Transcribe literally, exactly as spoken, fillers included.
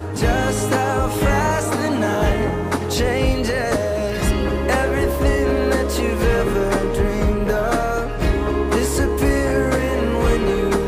Just how fast the night changes everything that you've ever dreamed of, disappearing when you